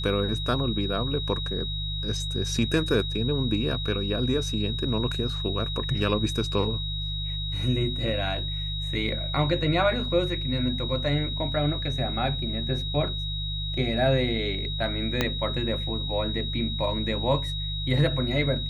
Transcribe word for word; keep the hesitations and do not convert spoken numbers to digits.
pero es tan olvidable porque este sí te entretiene un día, pero ya al día siguiente no lo quieres jugar porque ya lo viste todo. Literal, sí. Aunque tenía varios juegos de Kinect, me tocó también comprar uno que se llamaba Kinect Sports, que era de también de deportes de fútbol, de ping pong, de box, y ya se ponía divertido.